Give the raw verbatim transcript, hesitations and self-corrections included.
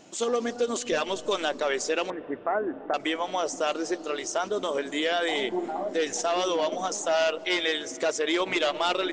Solamente nos quedamos con la cabecera municipal. También vamos a estar descentralizándonos. El día de, del sábado vamos a estar en el caserío Miramar